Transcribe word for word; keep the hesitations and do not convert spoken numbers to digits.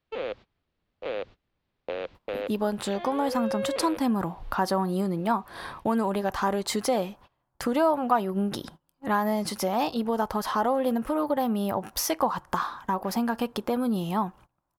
이번 주 꿈을 상점 추천템으로 가져온 이유는요. 오늘 우리가 다룰 주제 두려움과 용기라는 주제에 이보다 더 잘 어울리는 프로그램이 없을 것 같다라고 생각했기 때문이에요.